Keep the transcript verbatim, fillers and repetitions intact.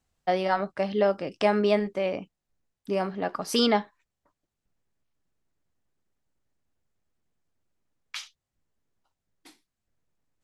digamos, qué es lo que, qué ambiente, digamos, la cocina.